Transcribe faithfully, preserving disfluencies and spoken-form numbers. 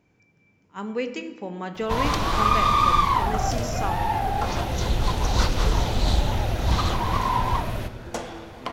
I'm waiting for Marjorie to come back from Connexis South.